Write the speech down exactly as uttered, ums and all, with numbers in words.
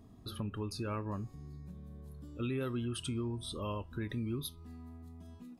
From Tulsi R one. Earlier we used to use uh, creating views.